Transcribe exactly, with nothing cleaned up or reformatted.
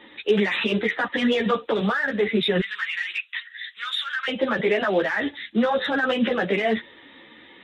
eh, la gente está aprendiendo a tomar decisiones de manera directa, no solamente en materia laboral, no solamente en materia de